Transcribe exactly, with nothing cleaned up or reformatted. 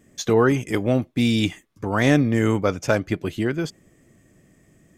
story. It won't be brand new by the time people hear this.